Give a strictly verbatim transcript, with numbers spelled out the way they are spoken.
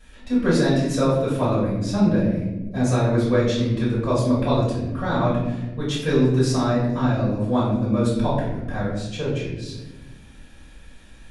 to present itself the following Sunday, as I was wedged into the cosmopolitan crowd which filled the side aisle of one of the most popular Paris churches.